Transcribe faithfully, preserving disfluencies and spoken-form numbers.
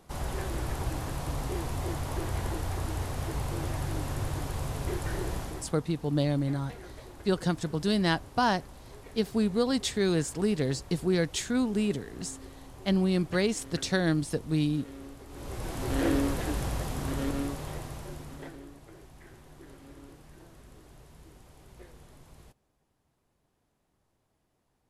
It's where people may or may not feel comfortable doing that. But if we really true as leaders, if we are true leaders and we embrace the terms that we